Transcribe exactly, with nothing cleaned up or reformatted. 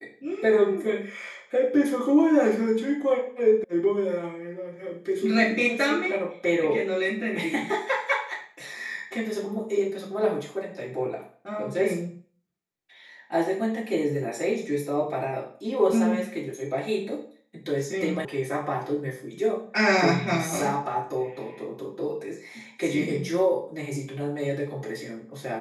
Pero fue, empezó como a las ocho y cuarenta y nueve. Repítame, claro, pero... que no le entendí. Que empezó como, empezó como a las ocho y cuarenta y bola. Ah, entonces, okay. Haz de cuenta que desde las seis yo estaba parado. Y vos sabes mm. que yo soy bajito. Entonces, sí. tema que zapatos me fui yo. Ajá. Zapatos, tototototes. Que sí. yo dije, yo necesito unas medias de compresión. O sea,